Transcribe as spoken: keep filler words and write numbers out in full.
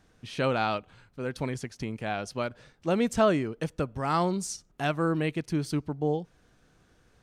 showed out for their twenty sixteen Cavs. But let me tell you, if the Browns ever make it to a Super Bowl,